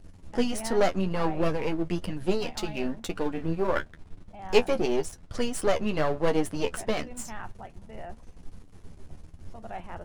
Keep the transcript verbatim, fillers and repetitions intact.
Please to let me know whether it would be convenient to you to go to New York. If it is, please let me know what is the expense. Like this, so that I had a